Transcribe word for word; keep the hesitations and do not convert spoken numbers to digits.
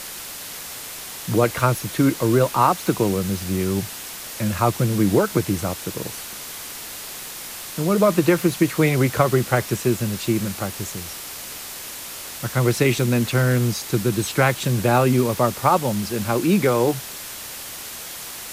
What constitute a real obstacle in this view, and how can we work with these obstacles? And what about the difference between recovery practices and achievement practices? Our conversation then turns to the distraction value of our problems and how ego